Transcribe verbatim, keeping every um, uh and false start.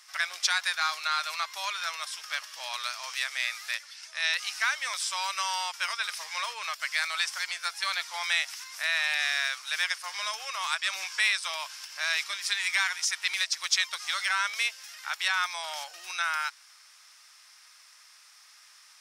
preannunciate da una, da una pole e da una super pole ovviamente. Eh, I camion sono però delle Formula uno perché hanno l'estremizzazione come eh, le vere Formula uno, abbiamo un peso eh, in condizioni di gara di settemilacinquecento chilogrammi, abbiamo una